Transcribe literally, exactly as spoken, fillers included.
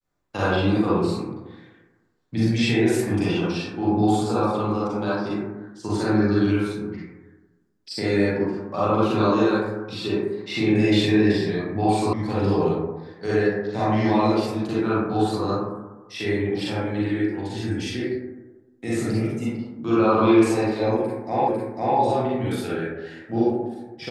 tercihini alırsın. Biz bir şeyde sıkıntı yaşamıştık. Bu Bosna taraflarında zaten belki sosyal medyada görüyorsundur. Şeyde bu araba kiralayarak işte şehirde eşleri değiştiriyor. Bosna yukarı doğru. Öyle tam bir yuvarlak çizip tekrar Bosna'dan şehrin uçağı bir rota çizmiştik. Neyse gittik. Böyle arabayı vesaire kiraladık. Ama, ama o zaman bilmiyoruz tabii. Bu